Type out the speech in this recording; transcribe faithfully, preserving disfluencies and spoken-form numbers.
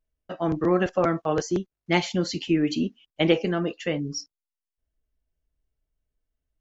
on broader foreign policy, national security, and economic trends.